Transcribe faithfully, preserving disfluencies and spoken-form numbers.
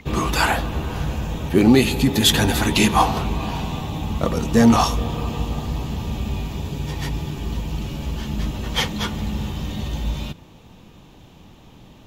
Bruder, für mich gibt es keine Vergebung. Aber dennoch...